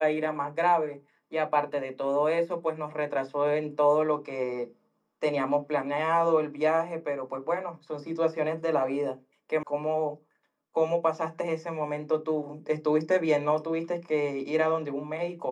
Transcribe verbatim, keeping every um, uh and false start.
ira más grave. Y aparte de todo eso, pues nos retrasó en todo lo que teníamos planeado, el viaje, pero pues bueno, son situaciones de la vida. Que ¿Cómo, cómo pasaste ese momento tú? ¿Estuviste bien? ¿No tuviste que ir a donde un médico?